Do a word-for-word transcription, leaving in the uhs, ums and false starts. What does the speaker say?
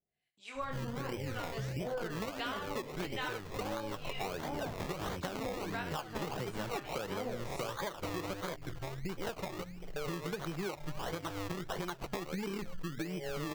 You are right from this word. God did not call you to replicate this.